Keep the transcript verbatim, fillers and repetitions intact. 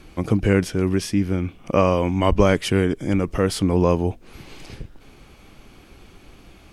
compared to receiving uh, my black shirt in a personal level.